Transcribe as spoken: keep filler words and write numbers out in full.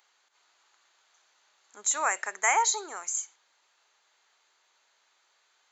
джой когда я женюсь